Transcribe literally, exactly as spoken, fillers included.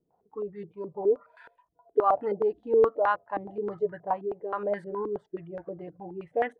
कोई वीडियो हो तो आपने देखी हो तो आप काइंडली मुझे बताइएगा, मैं ज़रूर उस वीडियो को देखूंगी। फ्रेंड्स